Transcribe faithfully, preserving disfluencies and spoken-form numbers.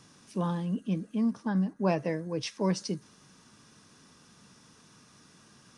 flying in inclement weather which forced it